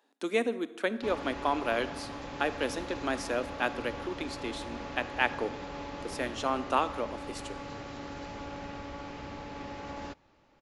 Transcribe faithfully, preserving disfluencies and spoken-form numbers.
Together with twenty of my comrades, I presented myself at the recruiting station at ACO, the Saint Jean d'Acre of history.